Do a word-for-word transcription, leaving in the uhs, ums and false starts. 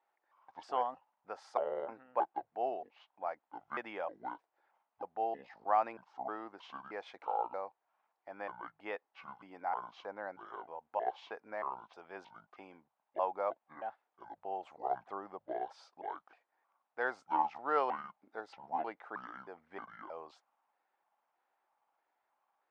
The song? The song, mm-hmm. But the bulls, like the video with the bulls running through the city of Chicago, and then we get to the United Center and they have a bus sitting there, and it's a visiting team logo, yeah. And the bulls run through the bus. Like, there's, there's really, there's really creative videos